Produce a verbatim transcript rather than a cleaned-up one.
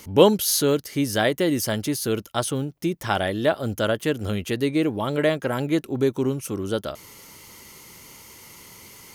Bumps सर्त ही जायत्या दिसांची सर्त आसून ती थारायल्ल्या अंतराचेर न्हंयचे देगेर वांगड्यांक रांगेंत उबे करून सुरू जाता.